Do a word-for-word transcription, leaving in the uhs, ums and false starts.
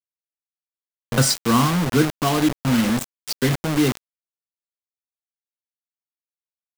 A strong, good quality plants straight from the